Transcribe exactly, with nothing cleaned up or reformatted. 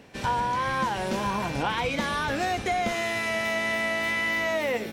ああ愛なんて